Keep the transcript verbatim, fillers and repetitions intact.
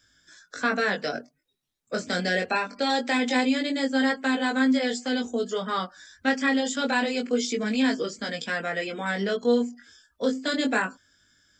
خبر داد. استاندار بغداد در جریان نظارت بر روند ارسال خودروها و تلاش‌ها برای پشتیبانی از استان کربلای معلی گفت: استان بغداد